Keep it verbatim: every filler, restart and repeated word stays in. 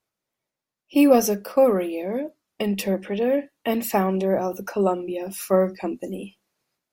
He was a courier, interpreter, and founder of the Columbia Fur Company.